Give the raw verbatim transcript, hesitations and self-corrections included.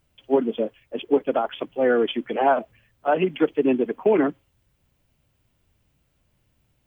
Ford was a, as orthodox a player as you could have. Uh, he drifted into the corner.